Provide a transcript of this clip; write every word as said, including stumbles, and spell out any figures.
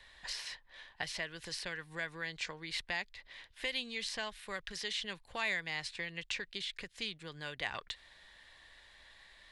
I said with a sort of reverential respect, fitting yourself for a position of choir master in a Turkish cathedral, no doubt.